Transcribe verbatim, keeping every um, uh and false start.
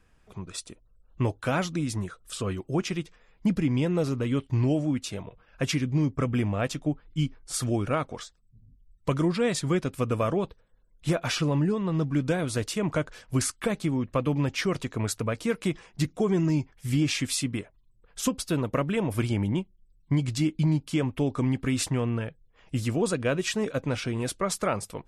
Но каждый из них, в свою очередь, непременно задает новую тему, очередную проблематику и свой ракурс. Погружаясь в этот водоворот, я ошеломленно наблюдаю за тем, как выскакивают, подобно чертикам из табакерки, диковинные вещи в себе. Собственно, проблема времени, нигде и никем толком не проясненная, и его загадочные отношения с пространством,